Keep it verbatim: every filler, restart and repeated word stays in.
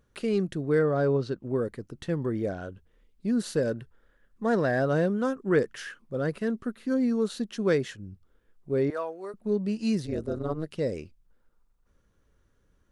came to where I was at work at the timber yard, you said, 'My lad, I am not rich, but I can procure you a situation where your work will be easier than on the quay.'